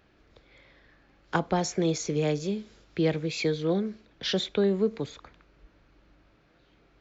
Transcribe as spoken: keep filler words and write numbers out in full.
опасные связи первый сезон шестой выпуск